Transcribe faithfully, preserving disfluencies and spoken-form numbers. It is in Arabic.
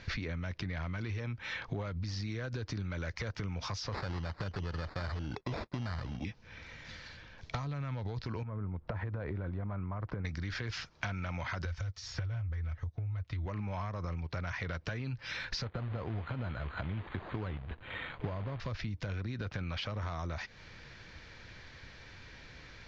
في أماكن عملهم وبزيادة الملكات المخصصة لمكاتب الرفاه الاجتماعي. أعلن مبعوث الأمم المتحدة إلى اليمن مارتن جريفيث أن محادثات السلام بين الحكومة والمعارضة المتناحرتين ستبدأ غدا الخميس في السويد. وأضاف في تغريدة نشرها على